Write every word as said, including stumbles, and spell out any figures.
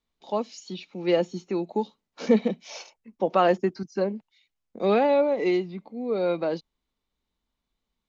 prof si je pouvais assister aux cours pour pas rester toute seule. Ouais, ouais, ouais et du coup, heu, bah, j